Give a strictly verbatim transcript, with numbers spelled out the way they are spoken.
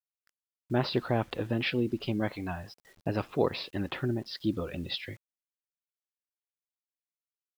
Mastercraft eventually became recognized as a force in the tournament ski boat industry.